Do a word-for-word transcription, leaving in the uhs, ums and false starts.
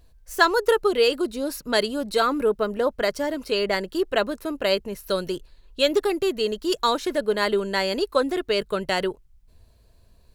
సముద్రపు రేగు జ్యూస్ మరియు జామ్ రూపంలో ప్రచారం చేయడానికి ప్రభుత్వం ప్రయత్నిస్తోంది, ఎందుకంటే దీనికి ఔషధ గుణాలు ఉన్నాయని కొందరు పేర్కొంటారు.